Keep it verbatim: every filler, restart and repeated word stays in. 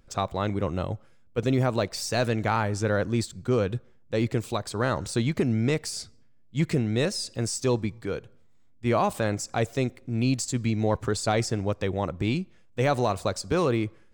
top line. We don't know. But then you have like seven guys that are at least good that you can flex around. So you can mix, you can miss and still be good. The offense, I think, needs to be more precise in what they want to be. They have a lot of flexibility,